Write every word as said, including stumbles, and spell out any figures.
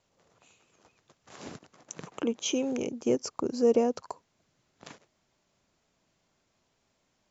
включи мне детскую зарядку